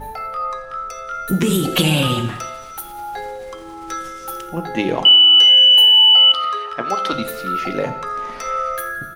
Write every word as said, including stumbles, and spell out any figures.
Big Game. Oddio. È molto difficile.